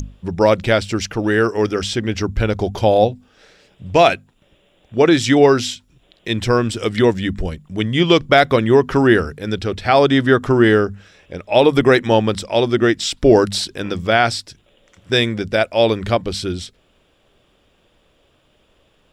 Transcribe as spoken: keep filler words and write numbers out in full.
of a broadcaster's career or their signature pinnacle call. But what is yours in terms of your viewpoint? When you look back on your career and the totality of your career and all of the great moments, all of the great sports, and the vast thing that that all encompasses,